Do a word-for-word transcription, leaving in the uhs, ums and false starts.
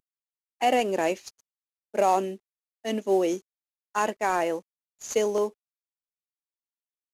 Er enghraifft, bron, yn fwy, ar gael, sylw.